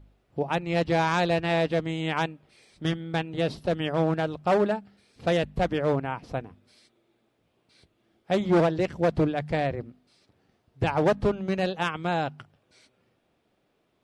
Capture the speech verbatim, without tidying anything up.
وأن يجعلنا جميعا ممن يستمعون القول فيتبعون أحسنه. أيها الإخوة الأكارم، دعوة من الأعماق